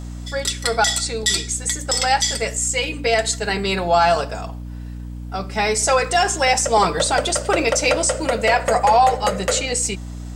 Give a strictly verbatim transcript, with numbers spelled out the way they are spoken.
fridge for about two weeks. This is the last of that same batch that I made a while ago. Okay, so it does last longer. So I'm just putting a tablespoon of that for all of the chia seeds.